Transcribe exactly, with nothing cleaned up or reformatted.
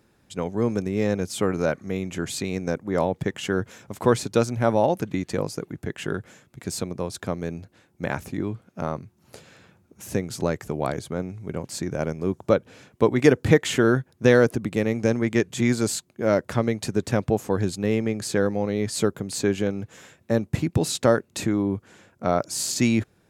There's no room in the inn. It's sort of that manger scene that we all picture. Of course, it doesn't have all the details that we picture because some of those come in Matthew. Um, things like the wise men. We don't see that in Luke. But but we get a picture there at the beginning. Then we get Jesus uh, coming to the temple for his naming ceremony, circumcision, and people start to uh, see